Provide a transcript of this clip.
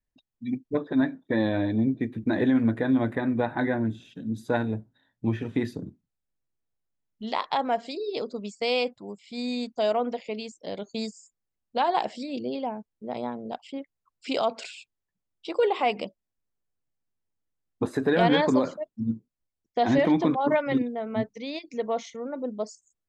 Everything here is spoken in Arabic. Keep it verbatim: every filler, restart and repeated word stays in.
المواصلات هناك آه، إن أنت تتنقلي من مكان لمكان، ده حاجة مش مش سهلة ومش رخيصة. لا، ما في اتوبيسات وفي طيران داخلي س- رخيص. لا لا، في ليه؟ لا لا يعني، لا في في قطر، في كل حاجة. بس تقريبا يعني انا بياخد وقت. سافرت يعني أنت سافرت ممكن تروح. مرة من مدريد لبرشلونة بالباص.